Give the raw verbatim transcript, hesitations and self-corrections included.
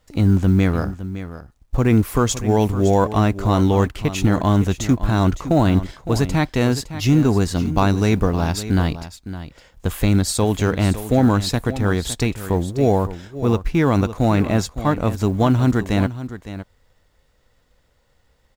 in the mirror. Putting First World War icon Lord Kitchener on the two-pound coin was attacked as jingoism by Labour last night. The famous soldier and former Secretary of State for War will appear on the coin as part of the one hundredth anniversary.